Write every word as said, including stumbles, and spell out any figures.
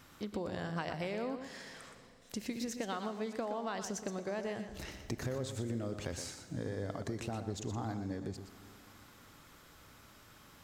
bor jeg, har jeg have? De fysiske rammer, hvilke overvejelser skal man gøre der? Det kræver selvfølgelig noget plads, øh, og det er klart, hvis du har en... Hvis